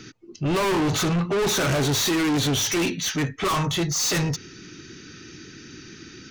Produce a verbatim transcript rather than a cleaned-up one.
Laurelton also has a series of streets with planted centres